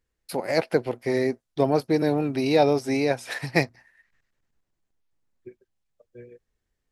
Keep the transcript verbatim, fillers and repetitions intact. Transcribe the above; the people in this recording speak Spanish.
Suerte, porque nomás viene un día, dos días.